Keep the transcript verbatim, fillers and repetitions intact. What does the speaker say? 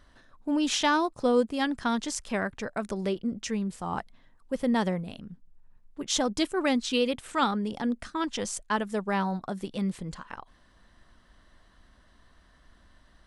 when we shall clothe the unconscious character of the latent dream thought with another name, which shall differentiate it from the unconscious out of the realm of the infantile.